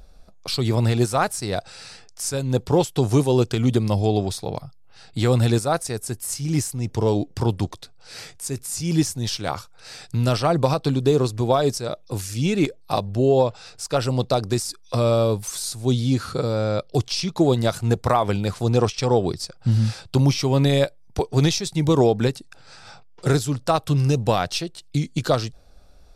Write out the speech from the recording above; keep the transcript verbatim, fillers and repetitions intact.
що євангелізація – це не просто вивалити людям на голову слова. Євангелізація – це цілісний продукт, це цілісний шлях. На жаль, багато людей розбиваються в вірі або, скажімо так, десь е, в своїх е, очікуваннях неправильних вони розчаровуються. Угу. Тому що вони, вони щось ніби роблять, результату не бачать і, і кажуть,